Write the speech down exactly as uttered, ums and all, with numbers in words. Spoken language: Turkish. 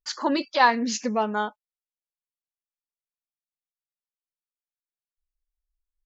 komik gelmişti bana.